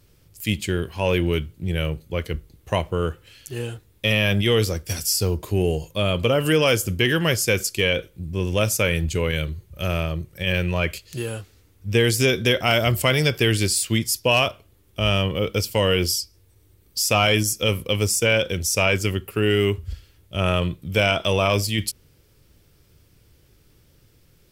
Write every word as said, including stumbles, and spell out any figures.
feature Hollywood, you know, like a proper. Yeah. And you're always like, that's so cool. Uh, but I've realized the bigger my sets get, the less I enjoy them. Um, and like, yeah, there's the, there, I, I'm finding that there's this sweet spot um, as far as size of, of a set and size of a crew um, that allows you to